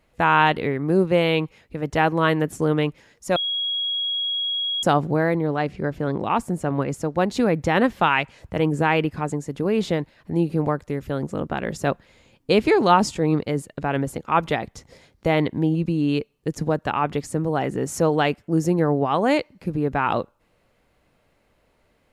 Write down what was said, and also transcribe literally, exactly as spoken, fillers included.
bad, or you're moving, you have a deadline that's looming. So self where in your life you are feeling lost in some way. So once you identify that anxiety causing situation, and then you can work through your feelings a little better. So if your lost dream is about a missing object, then maybe it's what the object symbolizes. So like losing your wallet could be about